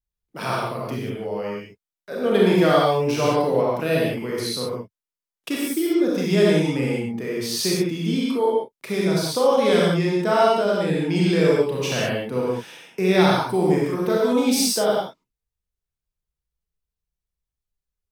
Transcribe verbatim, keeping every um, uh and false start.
Ah, quanti ne vuoi? Eh, Non è mica un gioco a premi questo. Che film ti viene in mente se ti dico che la storia è ambientata nel milleottocento e ha come protagonista